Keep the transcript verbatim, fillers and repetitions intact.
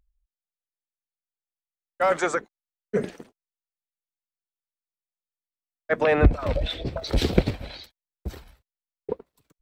Guards is a... I blame them out.